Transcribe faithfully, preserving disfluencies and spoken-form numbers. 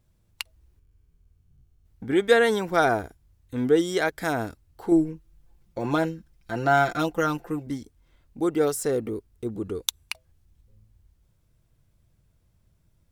Biribiara nyi hɔ a mbra yi aka a kuw, ɔman anaa ankorankor bi bodua ɔsɛɛ do ebu do.